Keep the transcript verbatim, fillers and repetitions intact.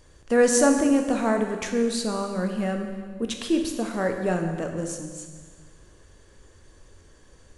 There is something at the heart of a true song or hymn which keeps the heart young that listens.